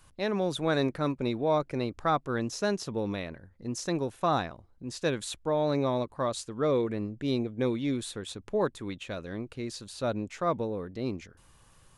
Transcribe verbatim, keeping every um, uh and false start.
Animals when in company walk in a proper and sensible manner, in single file, instead of sprawling all across the road and being of no use or support to each other in case of sudden trouble or danger.